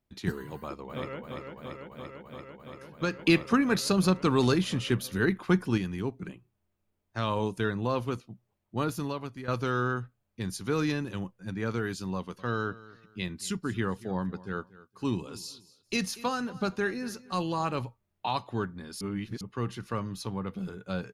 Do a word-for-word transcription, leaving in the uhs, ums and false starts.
material, by the way. But it pretty much sums up the relationships very quickly in the opening. How they're in love with, one is in love with the other in civilian, and, and the other is in love with her in superhero form, but they're clueless. It's fun, but there is a lot of awkwardness. We approach it from somewhat of a,